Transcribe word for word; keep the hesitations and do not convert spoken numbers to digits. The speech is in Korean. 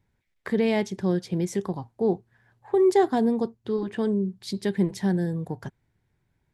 그래야지 더 재밌을 것 같고 혼자 가는 것도 전 진짜 괜찮은 것 같